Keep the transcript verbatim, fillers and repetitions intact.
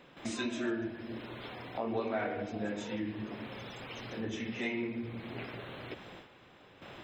centered on what matters, and that's you. And that you came